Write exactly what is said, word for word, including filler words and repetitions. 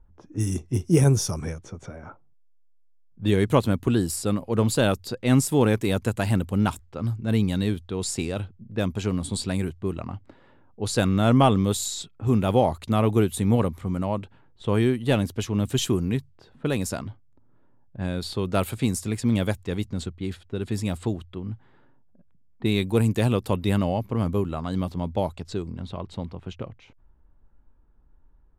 i, i ensamhet så att säga. Vi har ju pratat med polisen och de säger att en svårighet är att detta händer på natten när ingen är ute och ser den personen som slänger ut bullarna. Och sen när Malmös hundar vaknar och går ut sin morgonpromenad så har ju gärningspersonen försvunnit för länge sedan. Så därför finns det liksom inga vettiga vittnesuppgifter, det finns inga foton. Det går inte heller att ta D N A på de här bullarna i och med att de har bakats i ugnen så allt sånt har förstörts.